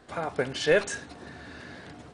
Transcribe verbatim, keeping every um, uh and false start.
popping shit.